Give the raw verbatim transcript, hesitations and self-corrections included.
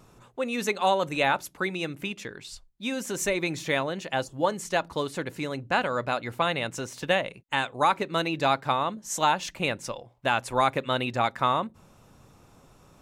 when using all of the app's premium features. Use the Savings Challenge as one step closer to feeling better about your finances today at rocketmoney.com slash cancel. That's rocketmoney dot com